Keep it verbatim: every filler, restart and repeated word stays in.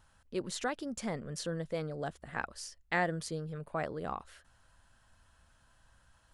It was striking ten when Sir Nathaniel left the house, Adam seeing him quietly off.